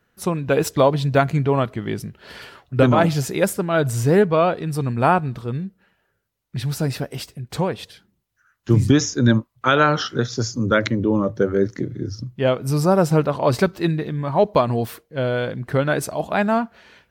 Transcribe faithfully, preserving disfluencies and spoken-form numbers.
so, da ist, glaube ich, ein Dunkin' Donut gewesen. Und da genau. war ich das erste Mal selber in so einem Laden drin. Und ich muss sagen, ich war echt enttäuscht. Du bist in dem allerschlechtesten Dunkin' Donut der Welt gewesen. Ja, so sah das halt auch aus. Ich glaube, im Hauptbahnhof äh, im Kölner ist auch einer.